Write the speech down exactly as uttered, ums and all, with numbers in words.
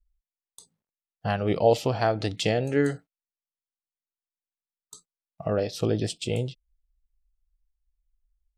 And we also have the gender. All right, so let's just change.